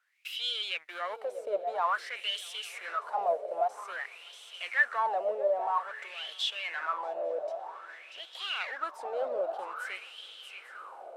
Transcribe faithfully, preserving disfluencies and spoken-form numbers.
Fie ye bia wo kese bi a wo hwede siesie no kama okuma se a. Egaga na mu nyema ahodo a eche na mama no odi. Mekwa ubetumi ehu kente.